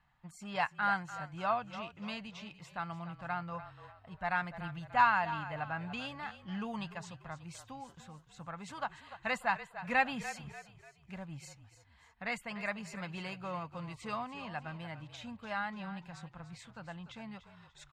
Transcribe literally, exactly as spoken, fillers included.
Sia ANSA di oggi, medici stanno monitorando i parametri vitali della bambina, l'unica sopravvissu- so- sopravvissuta, resta gravissima, gravissima. Resta in gravissime, vi leggo, condizioni, la bambina di cinque anni, unica sopravvissuta dall'incendio